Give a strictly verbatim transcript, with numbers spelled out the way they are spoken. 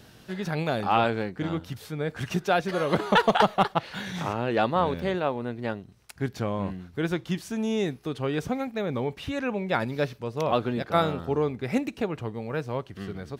이게 장난 아니죠. 아, 그러니까. 그리고 깁스네 그렇게 짜시더라고요. 아 야마하고 네. 테일러하고는 그냥 그렇죠. 음. 그래서 깁슨이 또 저희의 성향 때문에 너무 피해를 본 게 아닌가 싶어서 아, 그러니까. 약간 그런 그 핸디캡을 적용을 해서 깁슨에서 음.